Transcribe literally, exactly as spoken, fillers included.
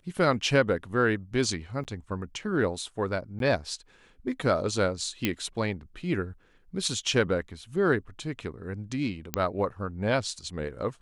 He found Chebek very busy hunting for materials for that nest because, as he explained to Peter, Missus Chebek is very particular indeed about what her nest is made of.